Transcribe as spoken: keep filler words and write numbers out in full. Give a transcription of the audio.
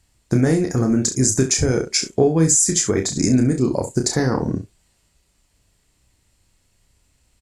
The main element is the church, always situated in the middle of the town.